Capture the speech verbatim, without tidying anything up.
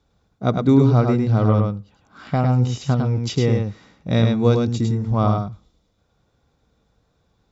Abdul Halim Haron, Hang Chang-chieh, and Wen Jinhua.